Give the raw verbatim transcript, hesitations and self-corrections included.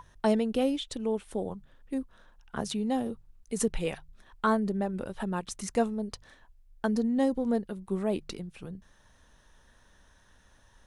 I am engaged to Lord Fawn, who, as you know, is a peer, and a member of Her Majesty's government, and a nobleman of great influence.